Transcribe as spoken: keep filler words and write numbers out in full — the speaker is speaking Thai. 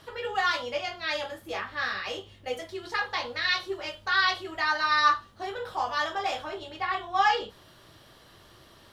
ถ้าไม่ดูเวลาอย่างนี้ได้ยังไงอะมันเสียหายไหนจะคิวช่างแต่งหน้าคิวเอ็กต้าคิวดาราเฮ้ยมันขอมาแล้วมาเลทเขาอย่างนี้ไม่ได้ด้วย